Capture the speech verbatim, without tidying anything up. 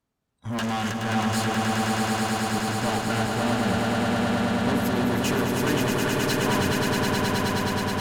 Harmonic House with the belt back on. Hopefully the church